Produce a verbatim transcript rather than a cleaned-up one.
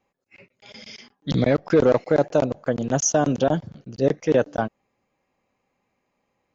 Nyuma yo kwerura ko yatandukanye na Sandra, Drake yatangaje.